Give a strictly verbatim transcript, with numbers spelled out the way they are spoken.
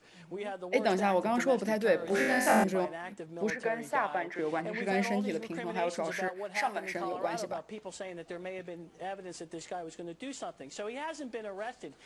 哎，等一下，我刚刚说的不太对，不是跟下半身，不是跟下半肢有关系，是跟身体的平衡，还有主要是上半身有关系吧？